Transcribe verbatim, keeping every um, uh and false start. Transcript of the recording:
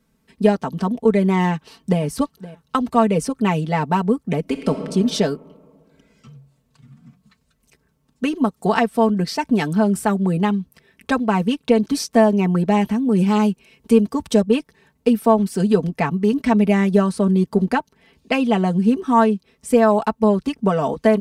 do Tổng thống Ukraine đề xuất. Ông coi đề xuất này là ba bước để tiếp tục chiến sự. Bí mật của iPhone được xác nhận hơn sau mười năm. Trong bài viết trên Twitter ngày mười ba tháng mười hai, Tim Cook cho biết iPhone sử dụng cảm biến camera do Sony cung cấp. Đây là lần hiếm hoi xê e ô Apple tiết lộ tên